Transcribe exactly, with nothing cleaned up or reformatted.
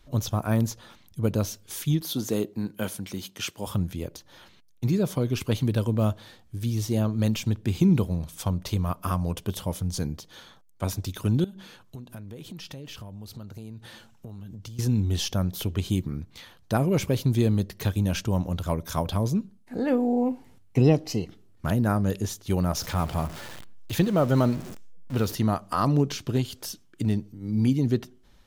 Und zwar eins, über das viel zu selten öffentlich gesprochen wird. In dieser Folge sprechen wir darüber, wie sehr Menschen mit Behinderung vom Thema Armut betroffen sind. Was sind die Gründe und an welchen Stellschrauben muss man drehen, um diesen Missstand zu beheben? Darüber sprechen wir mit Carina Sturm und Raul Krauthausen. Hallo. Grüezi. Mein Name ist Jonas Kaper. Ich finde immer, wenn man über das Thema Armut spricht, in den Medien wird